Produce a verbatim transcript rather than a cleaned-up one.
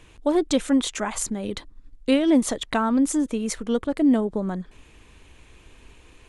What a difference dress made. Earl in such garments as these would look like a nobleman.